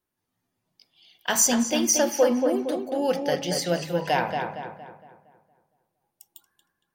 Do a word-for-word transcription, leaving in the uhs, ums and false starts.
A sentença foi muito curta, disse o advogado.